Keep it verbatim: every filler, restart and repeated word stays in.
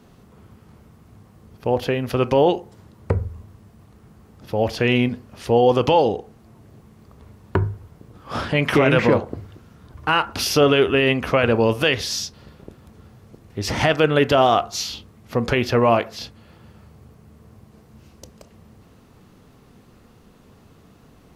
fourteen for the bull. fourteen for the bull. Incredible. Absolutely incredible. This is heavenly darts from Peter Wright.